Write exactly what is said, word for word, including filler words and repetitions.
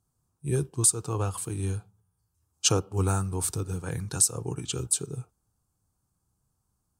یه دو سه تا وقفه شاید بلند افتاده و این تصور ایجاد شده.